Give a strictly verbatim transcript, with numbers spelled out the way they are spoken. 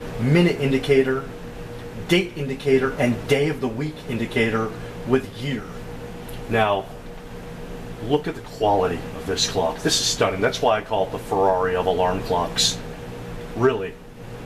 minute indicator, date indicator, and day of the week indicator with year. Now, look at the quality of this clock. This is stunning. That's why I call it the Ferrari of alarm clocks. Really.